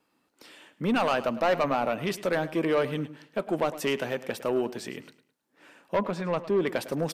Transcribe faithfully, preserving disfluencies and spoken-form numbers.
Minä laitan päivämäärän historiankirjoihin ja kuvat siitä hetkestä uutisiin. Onko sinulla tyylikästä musta